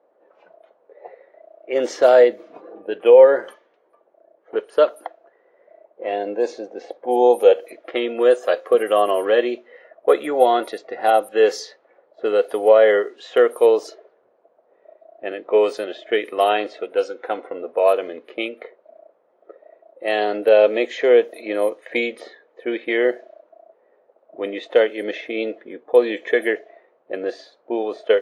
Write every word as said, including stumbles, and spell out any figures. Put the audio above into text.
Inside the door flips up, and this is the spool that it came with. I put it on already. What you want is to have this so that the wire circles and it goes in a straight line so it doesn't come from the bottom and kink. And uh, make sure it, you know, it feeds through here. When you start your machine, you pull your trigger and this spool will start